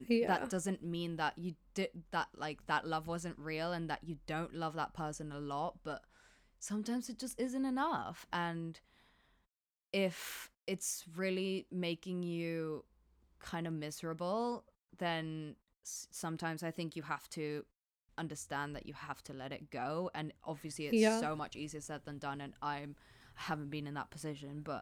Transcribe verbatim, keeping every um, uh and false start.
yeah. that doesn't mean that you did that, like, that love wasn't real and that you don't love that person a lot, but sometimes it just isn't enough. And if it's really making you kind of miserable, then sometimes I think you have to understand that you have to let it go. And obviously it's yeah. so much easier said than done, and I'm I haven't been in that position, but